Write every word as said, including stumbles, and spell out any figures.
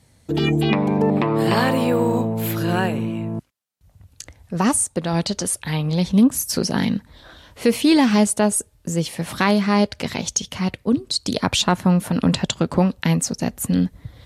Radio frei. Was bedeutet es eigentlich, links zu sein? Für viele heißt das, sich für Freiheit, Gerechtigkeit und die Abschaffung von Unterdrückung einzusetzen.